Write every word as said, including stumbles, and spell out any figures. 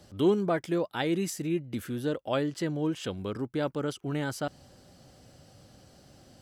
दोन बाटल्यो iris reed diffuser ऑयलचें मोल शंबर रुपयां परस उणें आसा?